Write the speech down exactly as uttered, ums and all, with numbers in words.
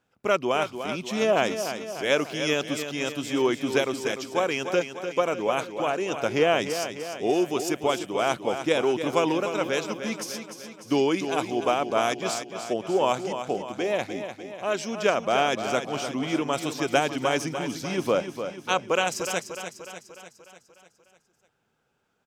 Para doar vinte reais, zero quinhentos, quinhentos e oito, zero sete quarenta, para doar quarenta reais. Ou você pode doar qualquer outro valor através do Pix, doe arroba abades ponto org ponto br. Ajude a Abades a construir uma sociedade mais inclusiva. Abraça essa...